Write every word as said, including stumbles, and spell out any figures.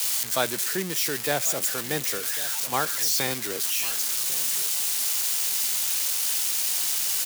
by the premature death of her mentor, Mark Sandrich.